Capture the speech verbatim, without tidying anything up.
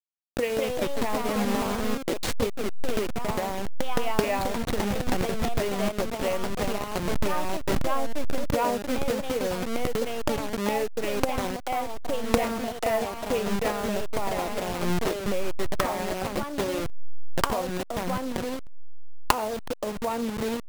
Pray for Italian monks, with them, reactions and the springs of relatives and the droughts and hills, no great and earth came down, earth came down a firebrand that made a giant upon the sun. Out of one root,